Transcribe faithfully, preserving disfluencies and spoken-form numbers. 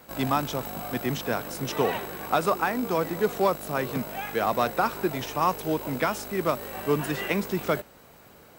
die Mannschaft mit dem stärksten Sturm. Also eindeutige Vorzeichen. Wer aber dachte, die schwarz-roten Gastgeber würden sich ängstlich vergeben,